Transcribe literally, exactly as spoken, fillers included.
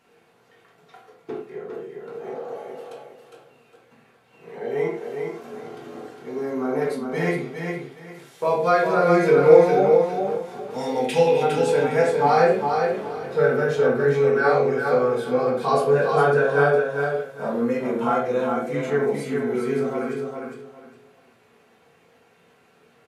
Get ready, get ready. Ready, ready. And then my next big, big, ball python is an old, um, I'm told, I'm told to hide, hide. So eventually I'm bringing them out with uh, some other possible pythons I have. Um, maybe a python in the future. We'll see if we'll use them.